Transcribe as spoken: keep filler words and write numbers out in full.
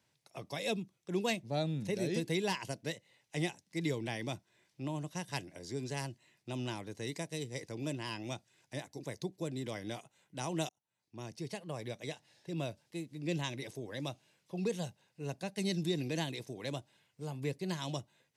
ở cõi âm, có đúng không anh? Vâng. Thế đấy. Thì tôi thấy lạ thật đấy anh ạ. Cái điều này mà nó nó khác hẳn ở dương gian. Năm nào tôi thấy các cái hệ thống ngân hàng mà anh ạ cũng phải thúc quân đi đòi nợ, đáo nợ mà chưa chắc đòi được anh ạ. Thế mà cái, cái ngân hàng địa phủ đấy mà không biết là là các cái nhân viên ở ngân hàng địa phủ đấy mà làm việc cái nào mà